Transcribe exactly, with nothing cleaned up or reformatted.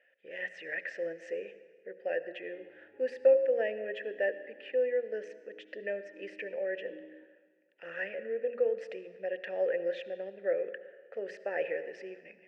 Yes, Your Excellency, replied the Jew, who spoke the language with that peculiar lisp which denotes Eastern origin. I and Reuben Goldstein met a tall Englishman on the road, close by here this evening.